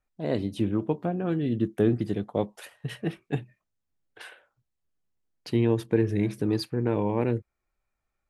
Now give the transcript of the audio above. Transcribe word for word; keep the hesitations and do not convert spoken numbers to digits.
É, a gente viu o Papai Noel de, de tanque, de helicóptero. Tinha os presentes também super da hora.